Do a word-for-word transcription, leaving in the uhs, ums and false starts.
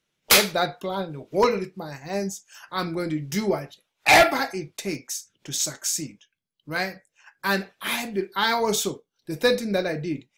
get that plan and hold it with my hands. I'm going to do whatever it takes to succeed, right? And I did, I also, the third thing that I did